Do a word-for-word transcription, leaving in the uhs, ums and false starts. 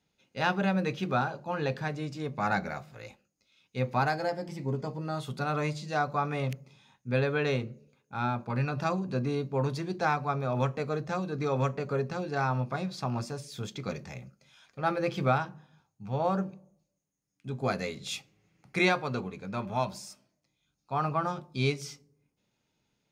यापर आम देखा कौन लिखाई पाराग्राफ रे ए पाराग्राफ किसी गुरुत्वपूर्ण सूचना रही जहाँ आम बेले बेले पढ़ी न थाउ जदि पढ़ुचे भी ताको आम ओवरटेक करि थाउ जदि ओवरटेक करि थाउ जहाँ आम पई समस्या सृष्टि करि थाए। तेणु आम देखा वर्ब जो कुआ जाइछ क्रियापद गुड़िक द वर्ब्स कौन कौन इज